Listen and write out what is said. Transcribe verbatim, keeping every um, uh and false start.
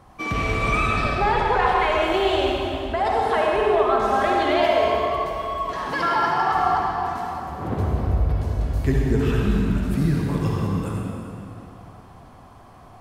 مالكوا يا حنينين؟ بقيتوا خايبين وغدارين ليه؟ كيد الحنين في رمضان.